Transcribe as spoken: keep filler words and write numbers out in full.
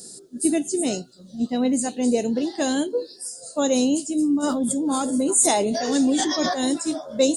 divertimento. Então, eles aprenderam brincando, porém de, uma, de um modo bem sério. Então, é muito importante, bem